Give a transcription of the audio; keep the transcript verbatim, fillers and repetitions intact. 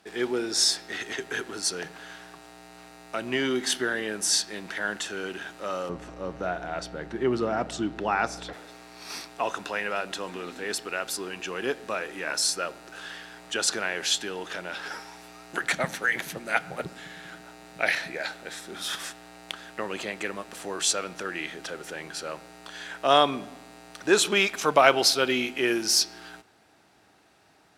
It was it, it was a a new experience in parenthood of of that aspect. It was an absolute blast. I'll complain about it until I'm blue in the face, but absolutely enjoyed it. But yes, that Jessica and I are still kind of recovering from that one. I yeah, it was, normally can't get them up before seven thirty type of thing. So um, this week for Bible study is